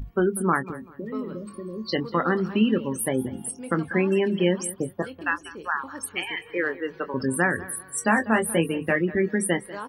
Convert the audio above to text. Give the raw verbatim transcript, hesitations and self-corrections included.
Foods Market, your destination for unbeatable savings. From premium gifts to flowers and irresistible desserts. Start by saving thirty-three percent